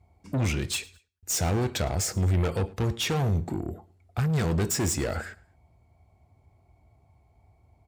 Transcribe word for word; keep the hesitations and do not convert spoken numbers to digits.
użyć. Cały czas mówimy o pociągu, a nie o decyzjach.